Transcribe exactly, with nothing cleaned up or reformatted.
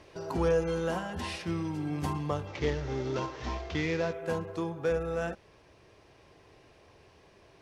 Quella sciumachella che era tanto bella.